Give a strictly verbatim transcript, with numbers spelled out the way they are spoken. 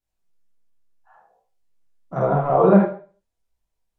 انا هقول لك